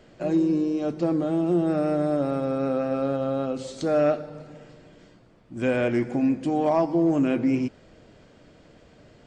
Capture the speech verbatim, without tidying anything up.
أن يتماسا ذلكم توعظون به